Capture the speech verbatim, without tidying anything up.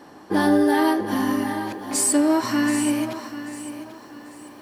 La la la, so high.